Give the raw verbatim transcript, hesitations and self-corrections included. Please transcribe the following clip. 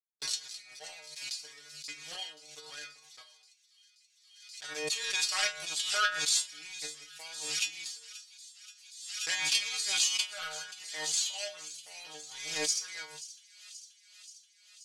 And the two disciples heard him speak, and they followed Jesus. Then Jesus turned and saw them following, and said,